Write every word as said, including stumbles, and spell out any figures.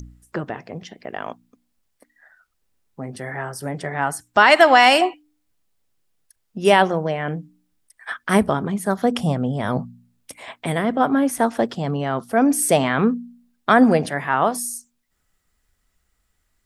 go back and check it out. Winter House, Winter House. By the way, yeah, Luann, I bought myself a cameo. And I bought myself a cameo from Sam on Winter House.